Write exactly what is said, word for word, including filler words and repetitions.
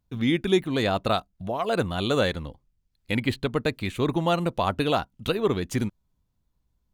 വീട്ടിലേക്കുള്ള യാത്ര വളരെ നല്ലതായിരുന്നു. എനിക്ക് ഇഷ്ടപ്പെട്ട കിഷോർ കുമാറിന്റെ പാട്ടുകളാ ഡ്രൈവർ വെച്ചിരുന്നെ.